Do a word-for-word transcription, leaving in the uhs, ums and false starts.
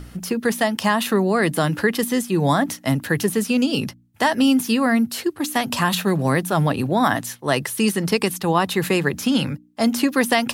two percent cash rewards on purchases you want and purchases you need. That means you earn two percent cash rewards on what you want, like season tickets to watch your favorite team, and two percent